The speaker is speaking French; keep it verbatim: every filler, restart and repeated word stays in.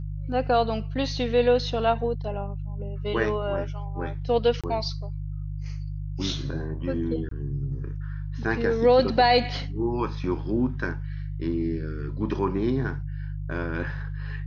D'accord, donc plus du vélo sur la route alors, genre le Ouais, vélo euh, ouais, genre euh, ouais, Tour de ouais. France quoi. Oui, ben, du Ok. euh, cinq à Du six road kilomètres de bike. vélo sur route et euh, goudronné. Euh,